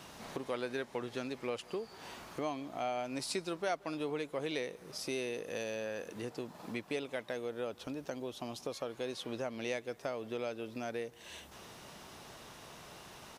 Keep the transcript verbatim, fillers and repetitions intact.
college रे पढ़ुचंदी plus two एवं निश्चित रूपे आपण जो भली कहले सी जेहेतु बीपीएल कैटेगरी अच्छी समस्त सरकारी सुविधा मिलिया कथा उज्ज्वला योजना रे